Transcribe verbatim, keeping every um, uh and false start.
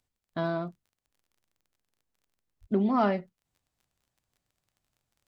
Ờ, đúng rồi.